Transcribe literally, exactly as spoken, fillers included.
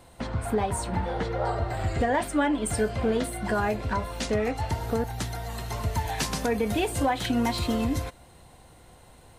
slice room. The last one is replace guard after. For the dishwashing machine,